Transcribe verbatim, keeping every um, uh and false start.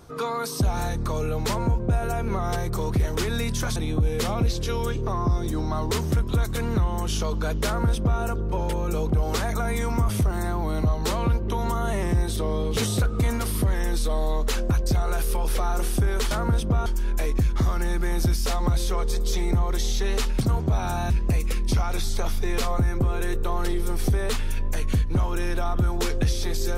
Gone psycho, lil' mama bad like Michael. Can't really trust you with all this jewelry on you. My roof look like a no-show. Got diamonds by the bolo. Don't act like you my friend when I'm rolling through my hands. Oh, you stuck in the friend zone. I tell like four, five to fifth. Diamonds by, ayy, hundred bins inside my shorts, a chino, the shit. Nobody, ayy, try to stuff it all in, but it don't even fit. Ayy, know that I've been with the shit.